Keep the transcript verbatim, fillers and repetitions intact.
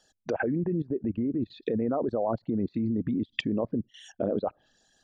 the houndings that they gave us, and then that was the last game of the season. They beat us two nothing, and it was a